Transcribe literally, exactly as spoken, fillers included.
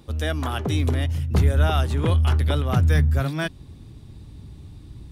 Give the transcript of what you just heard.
होते माटी में जेरा अजबो अटकल बाते घर में